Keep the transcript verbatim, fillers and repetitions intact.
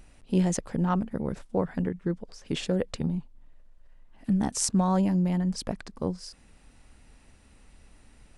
He has a chronometer worth four hundred rubles. He showed it to me. And that small young man in spectacles,